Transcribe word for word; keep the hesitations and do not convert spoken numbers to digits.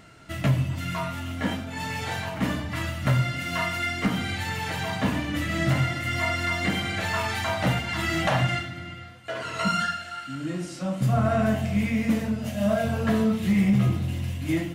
لسه فاكر قلبي